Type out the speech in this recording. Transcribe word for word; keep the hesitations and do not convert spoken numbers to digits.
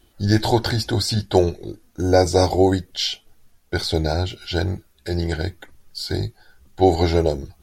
Il est trop triste aussi, ton Lazarowitch. Personnage: Gen N Y C. Pauvre jeune homme.